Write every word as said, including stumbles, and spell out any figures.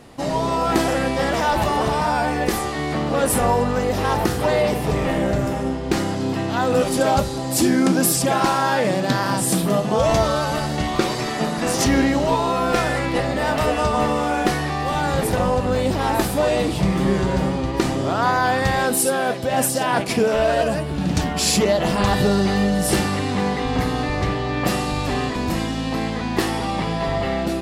War that half our hearts was only halfway there. I looked up to the sky and asked for more. 'Cause Judy warned and Nevermore was only halfway here. I answered best I could. Shit happens.